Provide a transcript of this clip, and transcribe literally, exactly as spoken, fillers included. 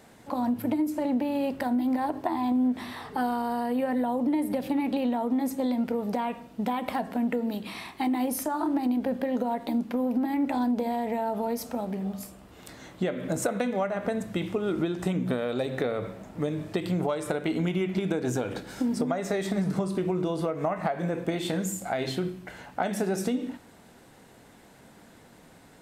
Confidence will be coming up, and uh, your loudness, definitely loudness will improve. That that happened to me, and I saw many people got improvement on their uh, voice problems. Yeah, sometimes what happens, people will think uh, like uh, when taking voice therapy, immediately the result. Mm-hmm. So my suggestion is those people, those who are not having the patience, I should, I'm suggesting